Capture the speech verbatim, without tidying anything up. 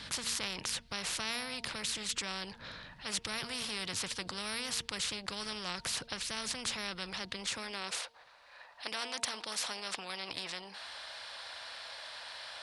of saints, by fiery coursers drawn, as brightly hued as if the glorious, bushy, golden locks of thousand cherubim had been shorn off, and on the temples hung of morn and even.